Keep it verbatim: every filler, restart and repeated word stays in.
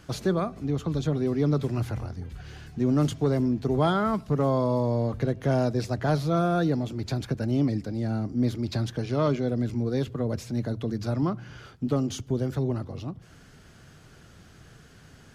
L'Esteve diu, escolta, Jordi, hauríem de tornar a fer ràdio. Diu, no ens podem trobar, però crec que des de casa i amb els mitjans que tenim, ell tenia més mitjans que jo, jo era més modest, però vaig tenir que actualitzar-me, doncs podem fer alguna cosa.